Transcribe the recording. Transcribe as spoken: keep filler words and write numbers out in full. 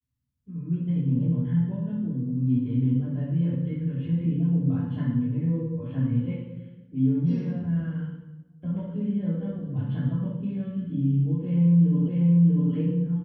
Mình thấy những cái món Hàn Quốc nó cũng cũng dễ chế biến, mà tại vì ở trên cửa siêu thị nó cũng bán sẵn những cái đồ có sẵn hết đấy. Ví dụ như Ừ. là tteokbokki thì ở nó cũng bán sẵn tteokbokki rồi, thì chỉ mua về mình luộc lên